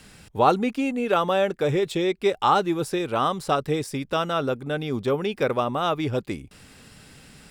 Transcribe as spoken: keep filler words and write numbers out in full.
વાલ્મીકિની રામાયણ કહે છે કે આ દિવસે રામ સાથે સીતાના લગ્નની ઉજવણી કરવામાં આવી હતી.